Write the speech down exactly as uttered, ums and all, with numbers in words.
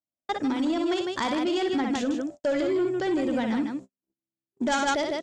மணியம்மை அறிவியல் மற்றும் தொழில்நுட்ப நிறுவனம், டாக்டர்